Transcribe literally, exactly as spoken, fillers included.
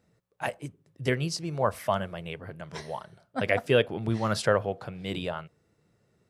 I, it, there needs to be more fun in my neighborhood, number one. Like, I feel like when we want to start a whole committee on